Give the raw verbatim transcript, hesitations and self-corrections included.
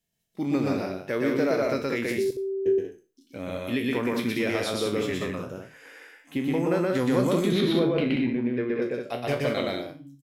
पूर्ण झाला. त्यावेळी तर अर्थात काही इलेक्ट्रॉनिक्स मीडिया हा सुद्धा विषय नव्हता. किंबहुना जेव्हा तुम्ही सुरुवात केली त्यावेळी त्यात अध्यापन आला